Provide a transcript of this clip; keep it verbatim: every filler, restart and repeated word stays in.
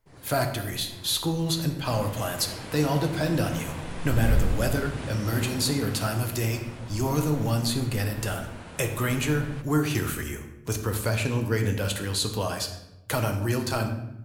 Factories, schools, and power plants, they all depend on you. No matter the weather, emergency, or time of day, you're the ones who get it done. At Grainger, we're here for you with professional-grade industrial supplies. Count on real-time...